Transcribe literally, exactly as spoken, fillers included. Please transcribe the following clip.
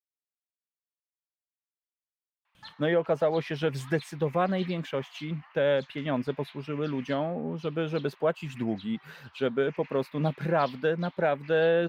No i okazało się, że w zdecydowanej większości te pieniądze posłużyły ludziom, żeby, żeby spłacić długi, żeby po prostu naprawdę, naprawdę